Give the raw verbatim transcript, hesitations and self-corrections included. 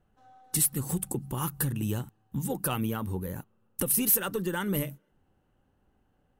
जिसने खुद को पाक कर लिया वो कामयाब हो गया। तफसीर सिरातुल जनान में है